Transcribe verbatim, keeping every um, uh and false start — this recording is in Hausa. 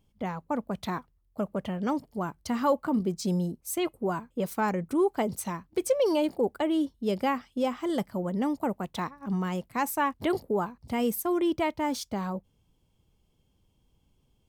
da kwarkwata. Kwarkwatar nan kuwa ta hau kan bijimi sai kuwa ya fara dukanta. Bijimin ya yi ƙoƙari ya ga ya hallaka wannan kwarkwata amma ya kasa don kuwa ta yi sauri ta tashi ta hau